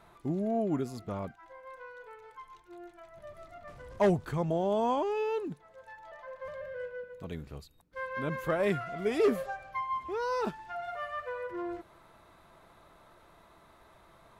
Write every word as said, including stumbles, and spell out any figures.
Ooh, this is bad. Oh, come on! Not even close. And then pray and leave! Ah!